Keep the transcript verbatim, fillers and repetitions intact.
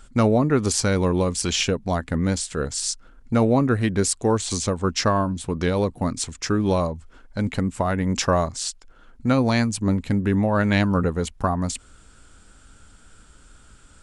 No wonder the sailor loves his ship like a mistress. No wonder he discourses of her charms with the eloquence of true love and confiding trust. No landsman can be more enamored of his promised